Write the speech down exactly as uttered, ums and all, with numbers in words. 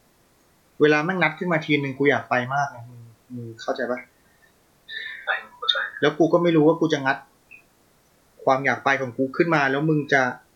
เวลาแม่งนัดขึ้นมาทีนึงกูอยากไปมากนะมึงมึงเข้าใจปะแล้วกูก็ไม่รู้ว่ากูจะงัดความอยากไปของกูขึ้นมาแล้วมึงจะ